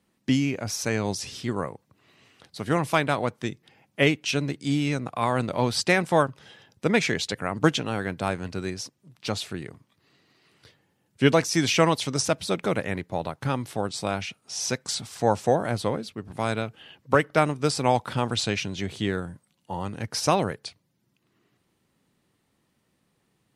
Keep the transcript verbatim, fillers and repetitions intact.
be a sales hero. So if you want to find out what the H and the E and the R and the O stand for, then make sure you stick around. Bridget and I are going to dive into these just for you. If you'd like to see the show notes for this episode, go to andypaul.com forward slash 644. As always, we provide a breakdown of this and all conversations you hear on Accelerate.